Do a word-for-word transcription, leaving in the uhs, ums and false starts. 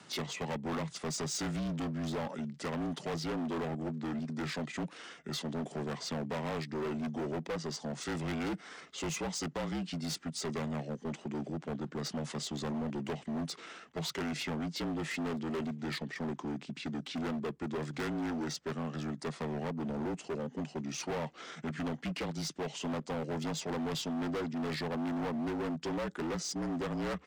Hier soir à Bollaert face à Séville, deux buts à un. Ils terminent troisième de leur groupe de Ligue des Champions et sont donc reversés en barrage de la Ligue Europa. Ça sera en février. Ce soir, c'est Paris qui dispute sa dernière rencontre de groupe en déplacement face aux Allemands de Dortmund. Pour se qualifier en huitième de finale de la Ligue des Champions, les coéquipiers de Kylian Mbappé doivent gagner ou espérer un résultat favorable dans l'autre rencontre du soir. Et puis dans Picardie Sport, ce matin, on revient sur la moisson de médailles du nageur aménois Mewen Tomac. La semaine dernière,